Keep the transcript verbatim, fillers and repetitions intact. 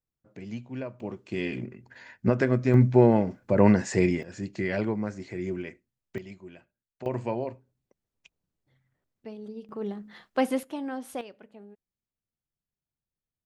Película porque no tengo tiempo para una serie, así que algo más digerible. Película. Por favor. Película. Pues es que no sé, porque